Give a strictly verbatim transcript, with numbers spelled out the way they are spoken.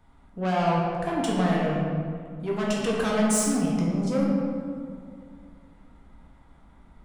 Well, come to my room. You wanted to come and see me, didn't you?